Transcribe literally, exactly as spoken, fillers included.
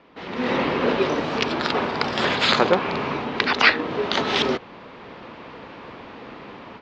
가자. 가자.